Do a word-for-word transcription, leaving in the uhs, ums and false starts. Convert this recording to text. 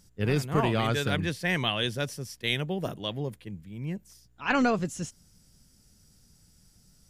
It is know. pretty I mean, awesome. I'm just saying, Molly, is that sustainable, that level of convenience? I don't know if it's sustainable.